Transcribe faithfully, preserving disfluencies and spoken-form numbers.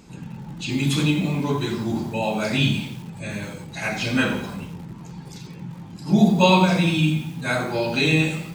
که میتونیم اون رو به روح باوری ترجمه بکنیم. روح باوری در واقع